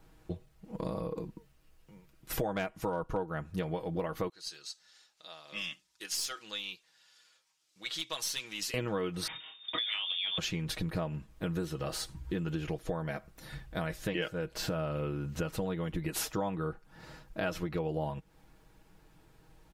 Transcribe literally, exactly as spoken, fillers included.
uh, format for our program, you know, what, what our focus is. Uh, mm. It's certainly, we keep on seeing these inroads where machines can come and visit us in the digital format. And I think yeah. that uh, that's only going to get stronger as we go along.